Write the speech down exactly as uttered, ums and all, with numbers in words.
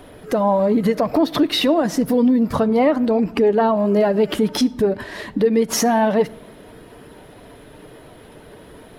Il est en construction, c'est pour nous une première. Donc là, on est avec l'équipe de médecins